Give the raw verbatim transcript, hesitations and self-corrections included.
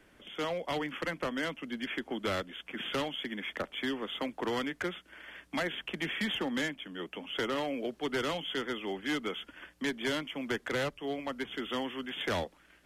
são ao enfrentamento de dificuldades que são significativas, são crônicas, mas que dificilmente, Milton, serão ou poderão ser resolvidas mediante um decreto ou uma decisão judicial.